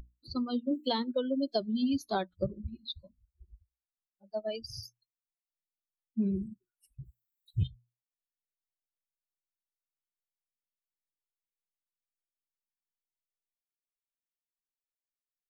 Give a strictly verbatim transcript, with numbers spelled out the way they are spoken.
समझ में प्लान कर लो, मैं तभी ही स्टार्ट करूंगी इसको, अदरवाइज हम्म